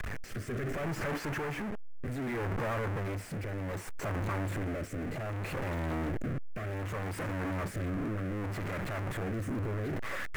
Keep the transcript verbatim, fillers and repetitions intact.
specific funds type situation. Usually a broader base generalist fund funds to invest in tech and financials, and then also you need to get capital at least equal rate.